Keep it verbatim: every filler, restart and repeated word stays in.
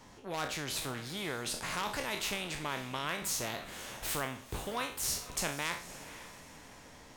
watchers for years, how can I change my mindset from points to max